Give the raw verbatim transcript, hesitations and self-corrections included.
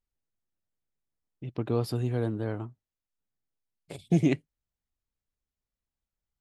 Y porque vos sos diferente, ¿verdad?